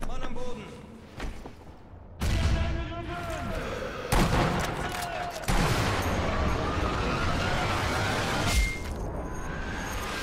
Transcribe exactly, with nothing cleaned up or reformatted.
Mann am Boden!